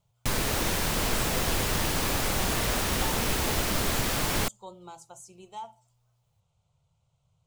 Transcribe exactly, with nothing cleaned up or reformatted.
con más facilidad.